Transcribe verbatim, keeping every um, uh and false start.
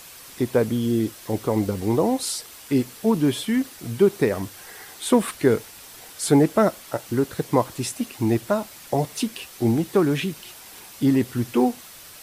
est habillé en corne d'abondance et au-dessus deux termes. Sauf que ce n'est pas, le traitement artistique n'est pas antique ou mythologique. Il est plutôt